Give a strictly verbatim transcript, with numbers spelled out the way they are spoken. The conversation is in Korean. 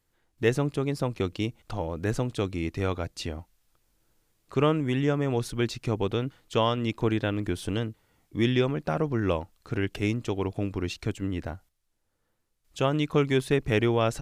내성적인 성격이 더 내성적이 되어갔지요. 그런 윌리엄의 모습을 지켜보던 존 니콜이라는 교수는 윌리엄을 따로 불러 그를 개인적으로 공부를 시켜줍니다. 존 니콜 교수의 배려와